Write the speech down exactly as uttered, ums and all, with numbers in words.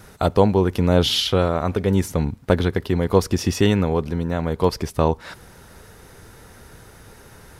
А Том был таким, знаешь, антагонистом, так же, как и Маяковский с Есениным. Вот для меня Маяковский стал